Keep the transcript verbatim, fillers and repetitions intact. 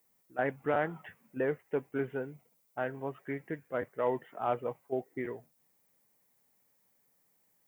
Leibbrandt left the prison and was greeted by crowds as a folk hero.